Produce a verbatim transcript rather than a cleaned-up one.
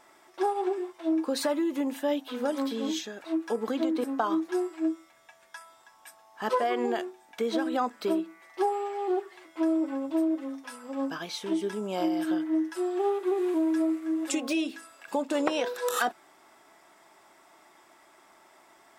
Qu'au salut d'une feuille qui voltige, au bruit de tes pas, à peine désorientée, paresseuse de lumière, tu dis contenir un